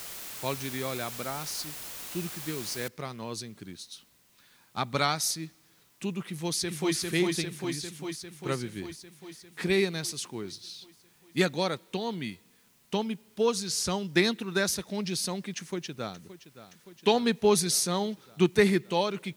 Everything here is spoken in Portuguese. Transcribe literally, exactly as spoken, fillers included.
Paulo diria, olha, abrace tudo que Deus é para nós em Cristo. Abrace tudo que você que foi você feito foi, em Cristo para viver. Creia nessas coisas. E agora tome, tome posição dentro dessa condição que te foi te dada. Tome posição do território que